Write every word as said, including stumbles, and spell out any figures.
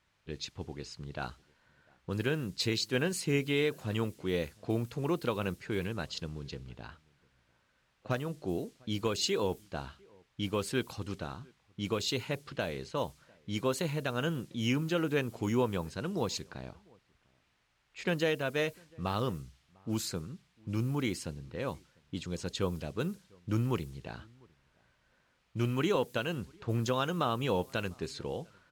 짚어보겠습니다. 오늘은 제시되는 세 개의 관용구에 공통으로 들어가는 표현을 맞히는 문제입니다. 관용구 이것이 없다, 이것을 거두다, 이것이 해프다에서 이것에 해당하는 이음절로 된 고유어 명사는 무엇일까요? 출연자의 답에 마음, 웃음, 눈물이 있었는데요. 이 중에서 정답은 눈물입니다. 눈물이 없다는 동정하는 마음이 없다는 뜻으로